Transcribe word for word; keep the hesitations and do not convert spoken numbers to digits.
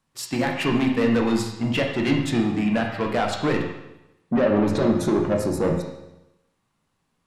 It's the actual methane that was injected into the natural gas grid. Yeah, it was done through a process of